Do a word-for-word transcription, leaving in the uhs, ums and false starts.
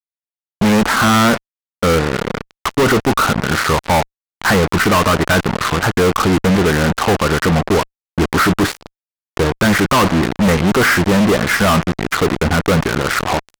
因为他呃拖着不肯的时候，他也不知道到底该怎么说，他觉得可以跟这个人凑合着这么过也不是不行，对，但是到底哪一个时间点是让自己彻底跟他断绝的时候，